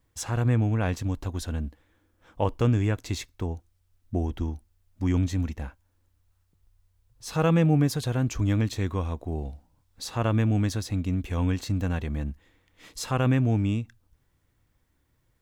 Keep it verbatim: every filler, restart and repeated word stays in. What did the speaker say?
사람의 몸을 알지 못하고서는 어떤 의학 지식도 모두 무용지물이다. 사람의 몸에서 자란 종양을 제거하고 사람의 몸에서 생긴 병을 진단하려면 사람의 몸이